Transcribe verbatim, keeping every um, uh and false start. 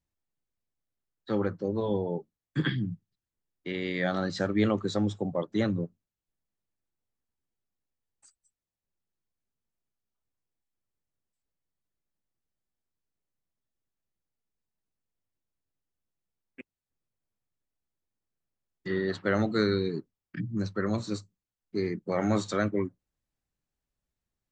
Sobre todo, eh, analizar bien lo que estamos compartiendo. Eh, esperamos que, esperemos es- que podamos estar en, col-